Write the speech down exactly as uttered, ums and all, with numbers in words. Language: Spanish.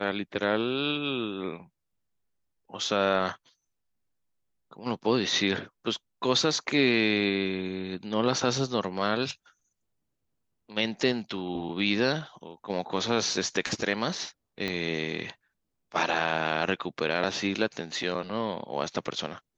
sea, literal, o sea, ¿cómo lo puedo decir? Pues cosas que no las haces normalmente en tu vida o como cosas este, extremas eh, para recuperar así la atención, ¿no? O a esta persona.